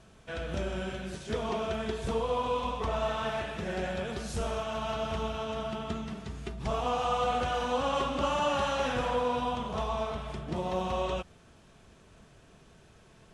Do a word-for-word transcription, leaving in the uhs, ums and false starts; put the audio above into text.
Heaven's joy so bright, heaven's sun. Heart of my own heart, what